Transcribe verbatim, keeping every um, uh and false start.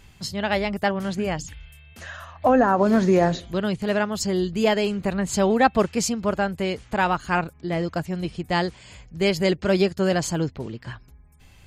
Señora Gallán, ¿qué tal? Buenos días. Hola, buenos días. Bueno, hoy celebramos el Día de Internet Segura. ¿Por qué es importante trabajar la educación digital desde el proyecto de la salud pública?